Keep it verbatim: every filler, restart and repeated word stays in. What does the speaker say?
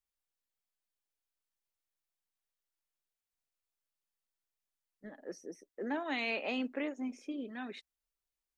Não, é, é a empresa em si, não, isto.